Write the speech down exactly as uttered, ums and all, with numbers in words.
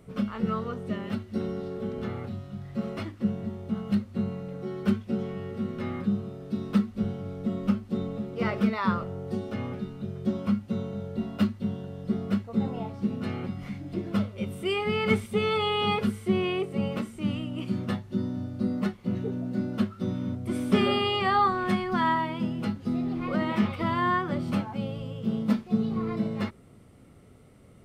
I'm almost done. Yeah, get out. Go for the ice cream. It's easy to see, it's easy to see. To see only white where color should be.